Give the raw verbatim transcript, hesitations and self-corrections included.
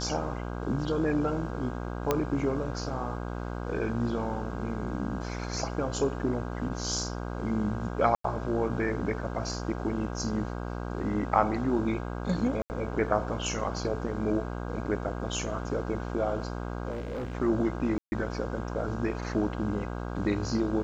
ça, disons, maintenant, par les plusieurs langues, ça, euh, disons, ça fait en sorte que l'on puisse euh, avoir des, des capacités cognitives et améliorer. Mm-hmm. on, on prête attention à certains mots, on prête attention à certaines phrases, on, on peut repérer dans certaines phrases des fautes ou bien des erreurs